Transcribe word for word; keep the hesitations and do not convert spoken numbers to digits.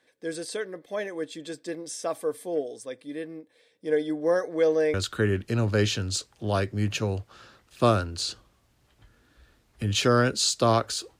there's a certain point at which you just didn't suffer fools. Like you didn't, you know, you weren't willing. Has created innovations like mutual funds, insurance, stocks,